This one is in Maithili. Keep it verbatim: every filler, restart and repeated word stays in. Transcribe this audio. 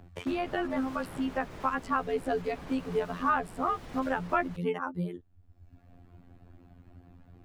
थिएटर में हमर सीटक पाछा बैसल व्यक्तिक व्यवहार सँ हमरा बड़ घृणा भेल।